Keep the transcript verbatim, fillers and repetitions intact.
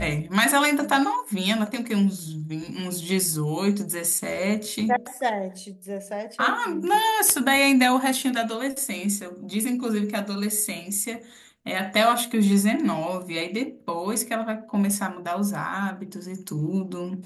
É, mas ela ainda tá novinha, ela tem o quê? Uns, vinte, uns dezoito, dezessete. Dezessete, dezessete a Ah, vinte. não, isso daí ainda é o restinho da adolescência. Dizem, inclusive, que a adolescência é até, eu acho que os dezenove, aí depois que ela vai começar a mudar os hábitos e tudo.